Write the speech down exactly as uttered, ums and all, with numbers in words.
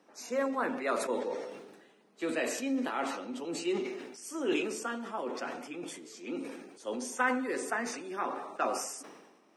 千万不要错过，就在新达城中心四零三号展厅举行，从三月三十一号到四。